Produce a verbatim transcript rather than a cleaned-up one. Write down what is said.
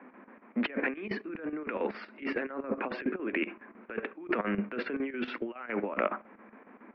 Japanese udon noodles is another possibility, but udon doesn't use lye water.